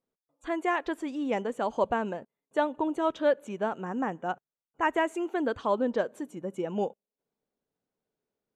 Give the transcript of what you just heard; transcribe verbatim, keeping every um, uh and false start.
参加这次义演的小伙伴们将公交车挤得满满的，大家兴奋地讨论着自己的节目。